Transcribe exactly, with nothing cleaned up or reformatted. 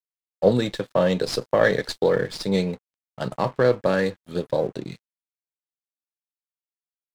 only to find a safari explorer singing an opera by Vivaldi.